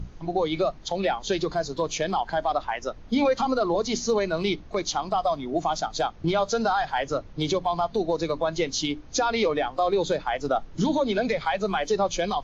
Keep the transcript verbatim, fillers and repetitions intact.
不过一个从两岁就开始做全脑开发的孩子，因为他们的逻辑思维能力会强大到你无法想象。你要真的爱孩子，你就帮他度过这个关键期。家里有两到六岁孩子的，如果你能给孩子买这套全脑